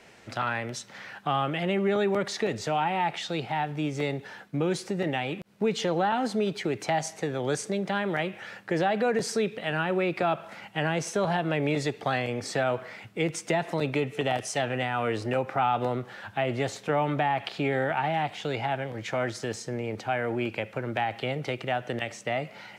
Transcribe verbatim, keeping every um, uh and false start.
times, um, and it really works good. So I actually have these in most of the night, which allows me to attest to the listening time, right? Because I go to sleep and I wake up and I still have my music playing, so it's definitely good for that seven hours, no problem. I just throw them back here. I actually haven't recharged this in the entire week. I put them back in, take it out the next day,